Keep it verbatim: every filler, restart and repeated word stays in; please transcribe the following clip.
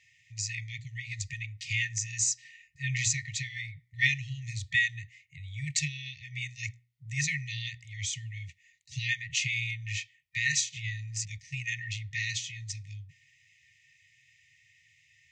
Say Michael Regan's been in Kansas. The Energy Secretary Granholm has been in Utah. I mean, like, these are not your sort of climate change bastions, the clean energy bastions of the